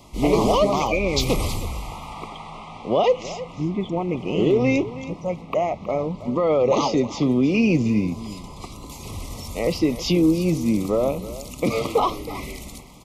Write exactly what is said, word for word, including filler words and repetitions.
What? What? You just won the game. Really? It's like that, bro. Bro, that wow. shit too easy. That shit too easy, bro.